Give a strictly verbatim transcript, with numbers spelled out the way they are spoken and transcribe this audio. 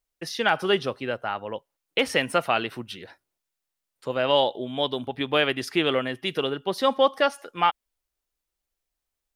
ossessionato dai giochi da tavolo e senza farli fuggire. Troverò un modo un po' più breve di scriverlo nel titolo del prossimo podcast, ma